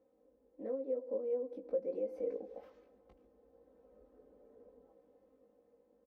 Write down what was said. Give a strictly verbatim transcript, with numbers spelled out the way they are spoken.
Não lhe ocorreu que poderia ser oco.